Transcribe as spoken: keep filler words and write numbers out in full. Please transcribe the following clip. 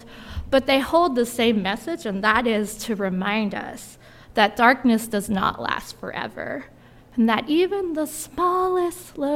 But they hold the same message, and that is to remind us that darkness does not last forever, and that even the smallest,